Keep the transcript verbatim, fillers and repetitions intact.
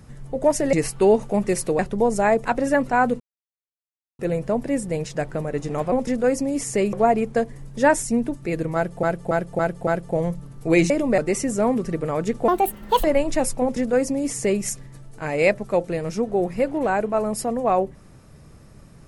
O conselheiro gestor contestou Roberto Bozai, apresentado pelo então presidente da Câmara de Nova Londrina de dois mil e seis, Guarita, Jacinto Pedro Marcon. Marcon. O ex-gerente a decisão do Tribunal de Contas referente às contas de dois mil e seis. À época, o Pleno julgou regular o balanço anual.